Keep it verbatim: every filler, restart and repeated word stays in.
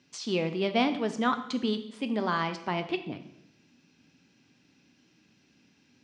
This year, the event was not to be signalized by a picnic.